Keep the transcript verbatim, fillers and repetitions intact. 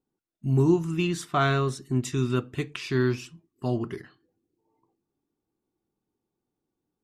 Move these files into the Pictures folder.